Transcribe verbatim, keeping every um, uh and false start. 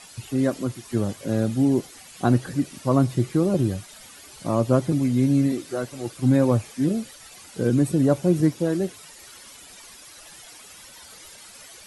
şey yapmak istiyorlar. Ee, bu hani klip falan çekiyorlar ya. Aa, zaten bu yeni yeni zaten oturmaya başlıyor. Ee, mesela yapay zeka ile